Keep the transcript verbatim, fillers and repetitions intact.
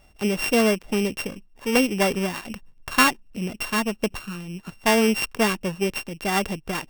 and the sailor pointed to a great white rag, caught in the top of the pine, a fallen scrap of which the dog had brought